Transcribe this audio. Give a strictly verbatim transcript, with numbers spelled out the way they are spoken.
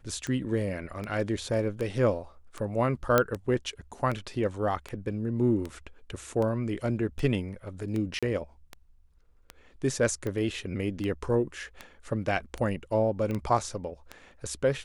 The street ran on either side of the hill, from one part of which a quantity of rock had been removed to form the underpinning of the new jail. This excavation made the approach from that point all but impossible, especially